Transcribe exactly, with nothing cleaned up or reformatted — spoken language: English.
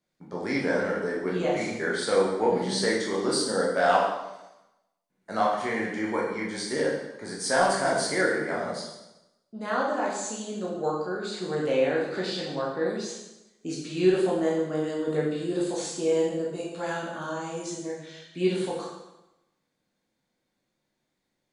believe in, or they wouldn't be Yes. here. So what would you Mhm. say to a listener about an opportunity to do what you just did? Because it sounds kind of scary, to be honest. Now that I've seen the workers who were there, the Christian workers, these beautiful men and women with their beautiful skin and their big brown eyes and their beautiful